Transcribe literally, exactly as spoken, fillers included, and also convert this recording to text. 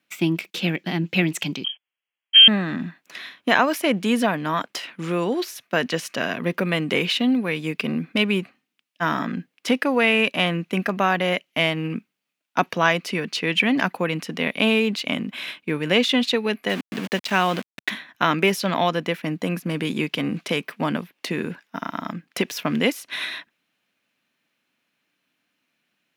think care, um, parents can do? Hmm. Yeah, I would say these are not rules, but just a recommendation where you can maybe um, take away and think about it and apply to your children according to their age and your relationship with the with the child. Um, based on all the different things, maybe you can take one of two um, tips from this.